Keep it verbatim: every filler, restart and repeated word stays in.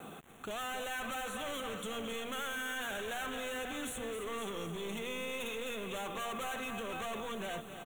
قال بصرت بما لم يبصروا به فقبضت قبضة